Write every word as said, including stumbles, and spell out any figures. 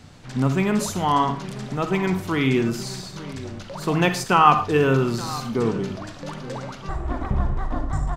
Nothing in Swamp. Nothing in Freeze. So next stop is Gobi.